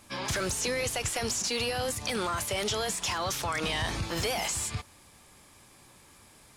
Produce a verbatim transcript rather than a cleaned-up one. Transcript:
From SiriusXM Studios in Los Angeles, California, this